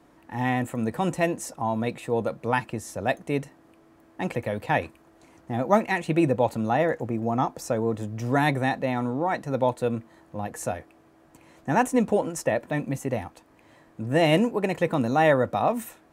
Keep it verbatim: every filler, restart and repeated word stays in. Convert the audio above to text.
And from the contents, I'll make sure that black is selected and click OK. Now it won't actually be the bottom layer, it will be one up, so we'll just drag that down right to the bottom like so. Now that's an important step, don't miss it out. Then we're going to click on the layer above